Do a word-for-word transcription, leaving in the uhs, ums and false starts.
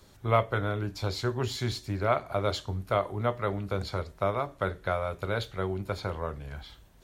La penalització consistirà a descomptar una pregunta encertada per cada tres preguntes errònies.